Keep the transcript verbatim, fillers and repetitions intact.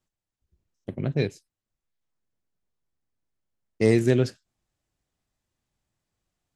¿Lo conoces? Es de los